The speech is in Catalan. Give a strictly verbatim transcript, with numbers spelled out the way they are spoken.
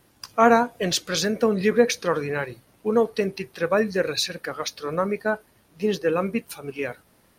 Ara ens presenta un llibre extraordinari, un autèntic treball de recerca gastronòmica dins de l'àmbit familiar.